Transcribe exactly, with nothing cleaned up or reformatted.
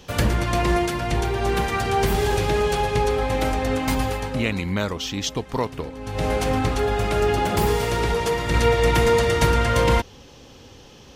Η ενημέρωση στο πρώτο.